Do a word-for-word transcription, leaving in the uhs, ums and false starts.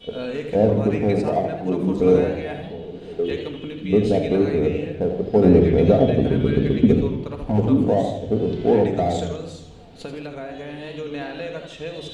एक हमारी के साथ में पूरा फोर्स लगाया गया है। एक कंपनी पीएससी की लगाई गई है। दोनों तरफ पूरा फोर्स सभी लगाए गए हैं। जो न्यायालय कक्ष है